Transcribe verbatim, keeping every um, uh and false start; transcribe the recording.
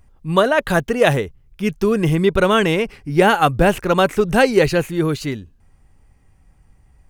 मला खात्री आहे की तू नेहमीप्रमाणे या अभ्यासक्रमातसुद्धा यशस्वी होशील.